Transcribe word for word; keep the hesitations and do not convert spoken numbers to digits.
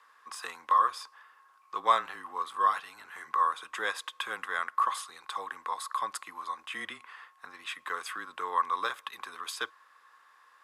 Seeing Boris, the one who was writing and whom Boris addressed turned round crossly and told him Bolkonsky was on duty and that he should go through the door on the left into the reception.